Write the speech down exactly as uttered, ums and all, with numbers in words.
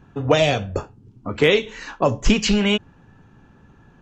web, okay, of teaching in English.